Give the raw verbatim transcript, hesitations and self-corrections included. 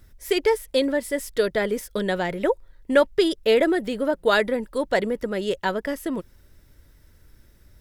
Cetus in versus totalis ఉన్నవారిలో, నొప్పి ఎడమ దిగువ క్వాడ్రంట్కు పరిమితమయ్యే అవకాశం ఉంది.